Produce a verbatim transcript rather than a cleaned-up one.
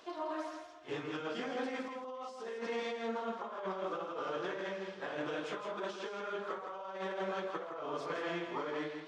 In the beautiful city, in the prime of the day, and the trumpet should cry, and the crowds make way.